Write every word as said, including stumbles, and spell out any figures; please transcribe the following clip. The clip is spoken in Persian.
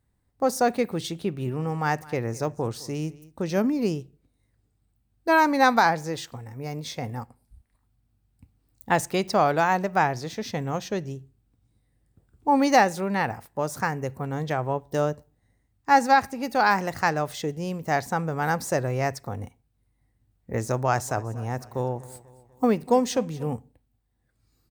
با ساک کوچیکی بیرون اومد که رضا پرسید کجا میری؟ دارم میرم ورزش کنم، یعنی شنا. از کی تا حالا اهل ورزش و شنا شدی؟ امید از رو نرفت. باز خنده کنان جواب داد از وقتی که تو اهل خلاف شدی میترسم به منم سرایت کنه. رضا با عصبانیت گفت امید گم شو بیرون.